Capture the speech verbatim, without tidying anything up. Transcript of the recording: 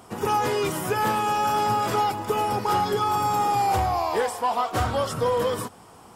Traição, Tom Maior! Esse forró tá gostoso.